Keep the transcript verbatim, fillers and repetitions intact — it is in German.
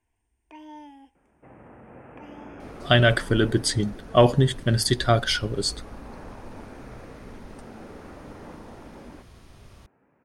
Einer Quelle beziehen, auch nicht, wenn es die Tagesschau ist.